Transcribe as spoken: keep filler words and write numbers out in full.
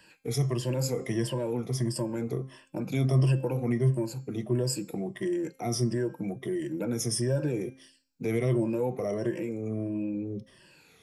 Esas personas que ya son adultas en este momento han tenido tantos recuerdos bonitos con esas películas y como que han sentido como que la necesidad de, de ver algo nuevo para ver en